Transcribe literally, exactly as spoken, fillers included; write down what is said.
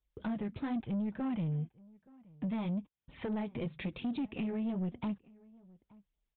other plant in your garden. Then, select a strategic area with